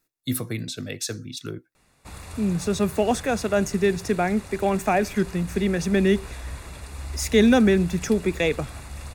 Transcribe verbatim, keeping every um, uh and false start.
i forbindelse med eksempelvis løb. Mm, så som forsker, så er der en tendens til, at mange begår en fejlslutning, fordi man simpelthen ikke skelner mellem de to begreber.